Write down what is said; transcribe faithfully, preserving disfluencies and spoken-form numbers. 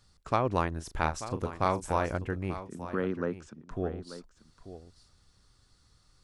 Cloudline is passed till the clouds lie underneath in gray lakes and pools.